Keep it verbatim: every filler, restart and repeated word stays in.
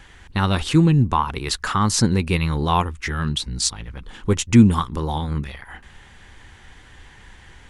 Now, the human body is constantly getting a lot of germs inside of it, which do not belong there.